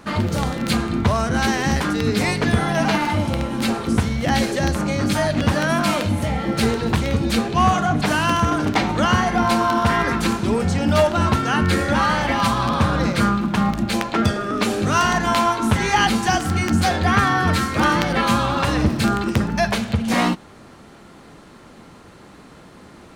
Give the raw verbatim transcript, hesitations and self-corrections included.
But I had to hit the road. See, I just can't settle down in the king's port of town. Ride on, don't you know I've got to ride on? Ride on, see, I just can't settle down. Ride on.